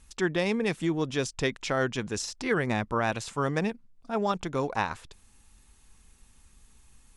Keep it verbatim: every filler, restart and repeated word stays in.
Mister Damon, if you will just take charge of the steering apparatus for a minute, I want to go aft.